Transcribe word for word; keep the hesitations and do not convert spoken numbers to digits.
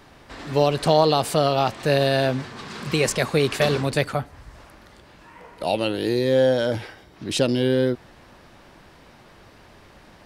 Vad det talar för att eh, det ska ske ikväll mot Växjö? Ja, men vi, vi känner ju